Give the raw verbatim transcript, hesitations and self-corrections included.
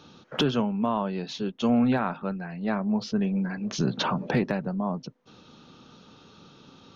这种帽也是中亚和南亚穆斯林男子常佩戴的帽子。